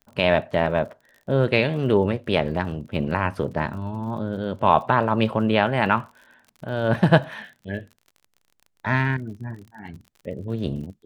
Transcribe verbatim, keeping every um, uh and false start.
แกแบบจะแบบเออแกก็ยังดูไม่เปลี่ยนเลยนะผมเห็นล่าสุดอะอ๋อเออเออปอบบ้านเรามีคนเดียวเลยอะเนาะเออเอออ่าใช่ใช่เป็นผู้หญิง